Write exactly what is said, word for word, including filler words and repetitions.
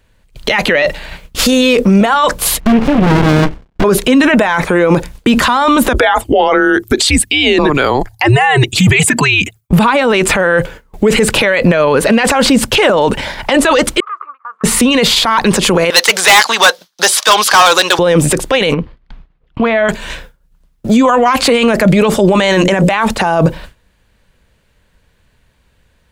accurate. He melts into water, goes into the bathroom, becomes the bath water that she's in. Oh, no. And then he basically violates her with his carrot nose. And that's how she's killed. And so it's interesting because the scene is shot in such a way that's exactly what this film scholar Linda Williams is explaining, where you are watching like a beautiful woman in a bathtub